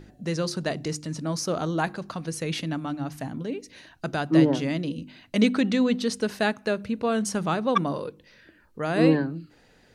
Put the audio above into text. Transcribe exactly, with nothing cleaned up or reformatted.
There's also that distance and also a lack of conversation among our families about that yeah. journey. And it could do with just the fact that people are in survival mode, right? Yeah.